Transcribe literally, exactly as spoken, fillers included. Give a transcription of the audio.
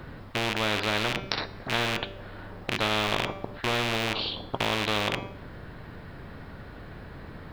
moved by xylem, and the fluid moves all the